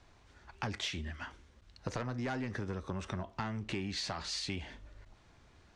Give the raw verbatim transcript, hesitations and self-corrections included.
al cinema. La trama di Alien credo la conoscano anche i sassi.